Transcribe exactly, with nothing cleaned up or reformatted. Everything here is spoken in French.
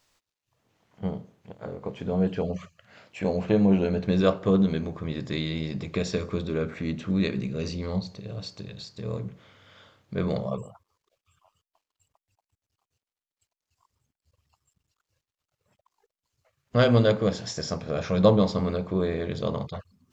Hmm. Euh, Quand tu dormais, tu ronflais. Tu ronflais, moi je devais mettre mes AirPods, mais bon, comme ils étaient, ils étaient cassés à cause de la pluie et tout, il y avait des grésillements, c'était ah, c'était c'était horrible. Mais bon, ah bon. Ouais, Monaco, ça c'était sympa, ça a changé d'ambiance, hein, Monaco et les Ardentes, hein.